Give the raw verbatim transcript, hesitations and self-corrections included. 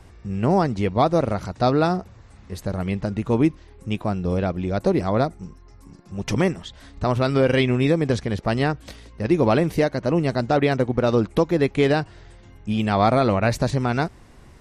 no han llevado a rajatabla esta herramienta anti-COVID ni cuando era obligatoria. Ahora, mucho menos. Estamos hablando de Reino Unido, mientras que en España, ya digo, Valencia, Cataluña, Cantabria han recuperado el toque de queda y Navarra lo hará esta semana